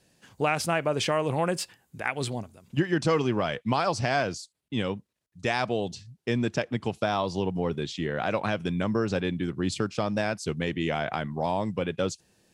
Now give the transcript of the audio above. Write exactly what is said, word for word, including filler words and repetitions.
last night by the Charlotte Hornets, that was one of them. You're, you're totally right. Miles has, you know, dabbled in the technical fouls a little more this year. I don't have the numbers. I didn't do the research on that, so maybe I, I'm wrong, but it does